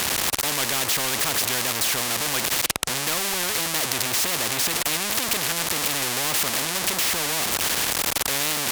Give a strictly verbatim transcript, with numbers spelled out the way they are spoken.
oh my god, Charlie Cox, Daredevil's showing up. I'm like, nowhere in that did he say that. He said anything can happen in a law firm. Anyone can show up. And